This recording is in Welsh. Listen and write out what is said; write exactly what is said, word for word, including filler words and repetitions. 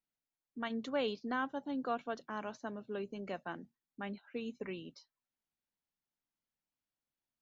Mae'n dweud na fyddai'n gorfod aros am y flwyddyn gyfan, mae'n rhy ddrud.